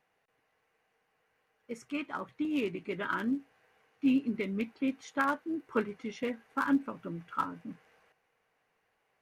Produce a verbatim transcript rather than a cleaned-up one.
Es geht auch diejenigen an, die in den Mitgliedstaaten politische Verantwortung tragen.